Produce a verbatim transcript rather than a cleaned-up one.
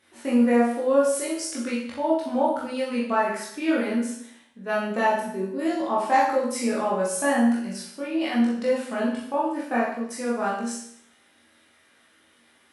Thing therefore seems to be taught more clearly by experience than that the will or faculty of assent is free and different from the faculty of understanding.